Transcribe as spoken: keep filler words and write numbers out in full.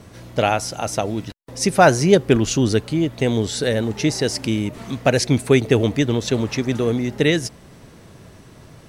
traz à saúde. Se fazia pelo SUS aqui, temos é, notícias que parece que foi interrompido no seu motivo em dois mil e treze.